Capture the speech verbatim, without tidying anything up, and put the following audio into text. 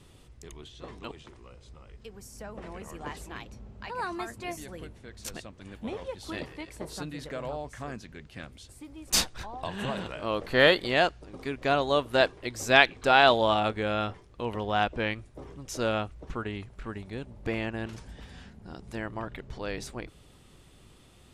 It was so noisy nope. last night. It was so noisy last night. I Hello, Mister Maybe a quick fix has something that will Maybe help a quick you fix has Cindy's got all kinds of good chems. Cindy's got all I'll try that. Okay, yep. Good, gotta love that exact dialogue uh, overlapping. That's uh, pretty, pretty good. Bannon, uh, their marketplace. Wait.